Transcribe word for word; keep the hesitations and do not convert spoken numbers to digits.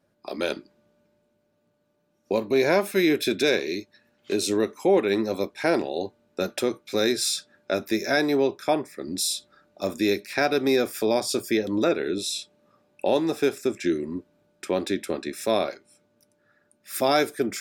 Amen. What we have for you today is a recording of a panel that took place at the annual conference of the Academy of Philosophy and Letters on the fifth of June, twenty twenty-five. Five contributors